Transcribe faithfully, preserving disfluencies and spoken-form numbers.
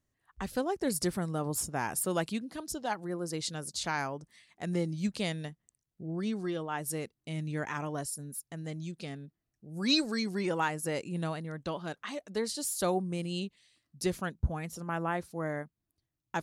I feel like there's different levels to that. So like you can come to that realization as a child, and then you can re-realize it in your adolescence, and then you can re-re-realize it, you know, in your adulthood. I there's just so many different points in my life where I've